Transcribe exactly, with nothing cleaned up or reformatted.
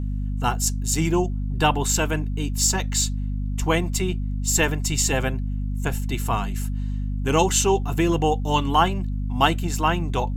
That's zero seven seven eight six twenty seventy-seven fifty-five. They're also available online, mikeysline dot